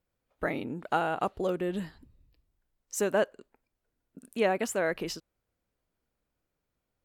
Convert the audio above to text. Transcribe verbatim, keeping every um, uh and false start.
brain uh, uploaded. So that, yeah, I guess there are cases